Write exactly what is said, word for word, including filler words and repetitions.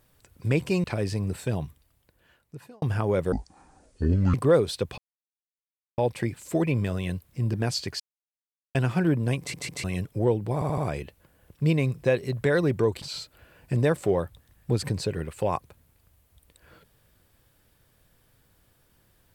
making the film. The film, however, only grossed a paltry forty million dollars in domestic and one hundred nineteen million dollars worldwide, meaning that it barely broke and therefore was considered a flop.